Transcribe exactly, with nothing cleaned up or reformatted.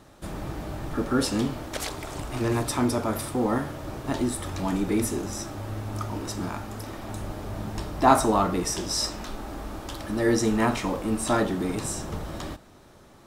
per person, and then that times that by four, that is twenty bases on this map. That's a lot of bases, and there is a natural inside your base.